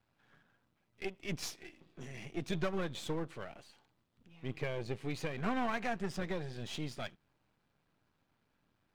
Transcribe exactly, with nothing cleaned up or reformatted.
it, it's it's a double-edged sword for us. Yeah. Because if we say, no, no, I got this, I got this, and she's like,